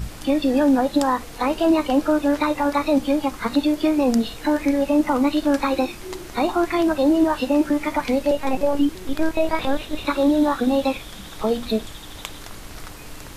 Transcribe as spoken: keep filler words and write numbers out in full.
きゅうじゅうよんのいちは、体験や健康状態等がせんきゅうひゃくはちじゅうきゅうねんに失踪する以前と同じ状態です。再崩壊の原因は自然風化と推定されており、異常性が消失した原因は不明です。ポイチ。